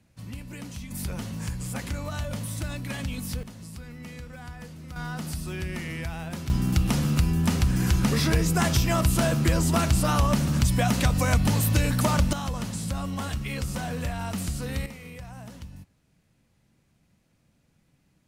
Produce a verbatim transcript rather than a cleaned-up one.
Не примчится, закрываются границы, замирает нация. Жизнь начнется без вокзалов, спят кафе в пустых кварталах, самоизоляция.